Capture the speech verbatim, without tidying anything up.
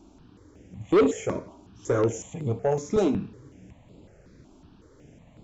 This shop sells Singapore sling.